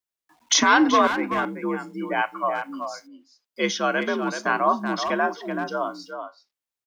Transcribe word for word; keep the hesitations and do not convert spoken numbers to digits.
چند بار بگم دزدی در کار نیست. اشاره به مستراح مشکل از اونجاست.